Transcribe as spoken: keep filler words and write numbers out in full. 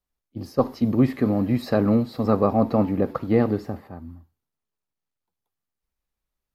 Il sortit brusquement du salon sans avoir entendu la prière de sa femme.